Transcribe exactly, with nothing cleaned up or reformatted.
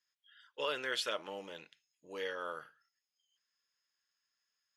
Well, and there's that moment where